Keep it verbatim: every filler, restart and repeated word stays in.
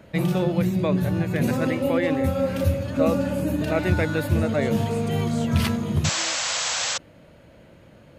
Into westbound, ano na friend, nasa link po yun eh. So, natin five dollars muna tayo.